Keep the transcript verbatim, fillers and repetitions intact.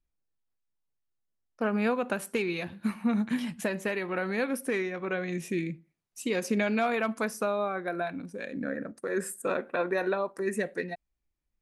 Para mí Bogotá es tibia. O sea, en serio, para mí Bogotá es tibia, para mí sí. Sí, o si no, no hubieran puesto a Galán, o sea, y no hubieran puesto a Claudia López y a Peña.